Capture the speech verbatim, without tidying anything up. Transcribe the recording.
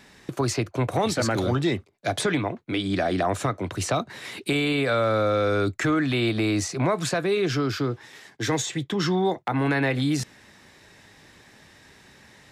Il faut essayer de comprendre. Ça, Macron que, le dit. Absolument, mais il a, il a enfin compris ça. Et euh, que les, les... Moi, vous savez, je, je, j'en suis toujours à mon analyse.